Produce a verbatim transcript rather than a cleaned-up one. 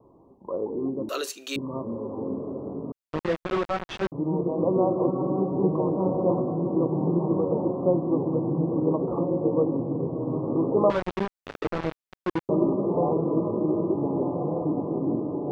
Alles gegeben haben.